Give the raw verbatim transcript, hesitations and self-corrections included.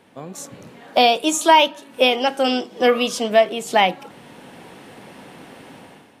Songs? Uh, it's like, uh, not on Norwegian, but it's like